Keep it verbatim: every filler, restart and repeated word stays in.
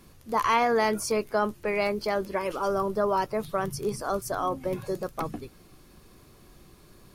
The island's circumferential drive along the waterfront is also open to the public.